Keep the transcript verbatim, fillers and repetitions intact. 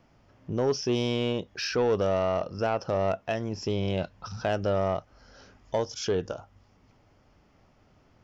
Nothing showed that anything had altered.